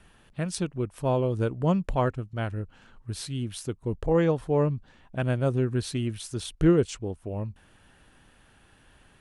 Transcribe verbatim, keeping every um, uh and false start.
Hence it would follow that one part of matter receives the corporeal form and another receives the spiritual form.